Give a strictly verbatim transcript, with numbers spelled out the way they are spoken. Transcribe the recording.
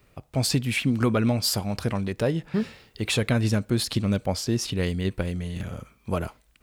à penser du film globalement sans rentrer dans le détail, mmh. et que chacun dise un peu ce qu'il en a pensé, s'il a aimé, pas aimé, euh, voilà.